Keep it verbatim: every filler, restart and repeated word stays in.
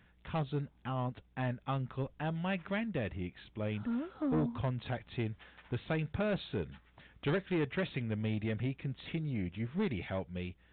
cousin, aunt and uncle and my granddad, he explained, oh. all contacting the same person. Directly addressing the medium, he continued, you've really helped me.